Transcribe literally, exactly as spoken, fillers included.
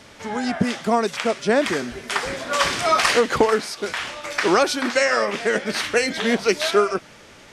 Three-peat Carnage Cup champion. Of course, the Russian Bear over here in the Strange Music shirt.